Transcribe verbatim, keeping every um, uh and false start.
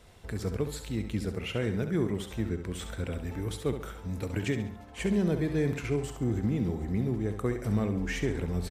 Забродский, які запрашае на беларускі выпуск Рады Белосток. Добрый дзень. Сёння наведаем Чыжоўскую гміну, гміну, у якой амаль усе грамадскія